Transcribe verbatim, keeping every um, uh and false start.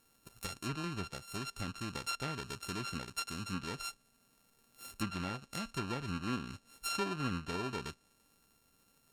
that Italy was the first country that started the tradition of exchanging gifts? Did you know, after red and green, silver and gold are the